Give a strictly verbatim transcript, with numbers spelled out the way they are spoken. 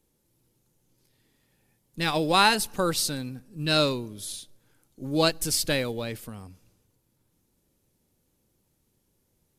Now, a wise person knows what to stay away from.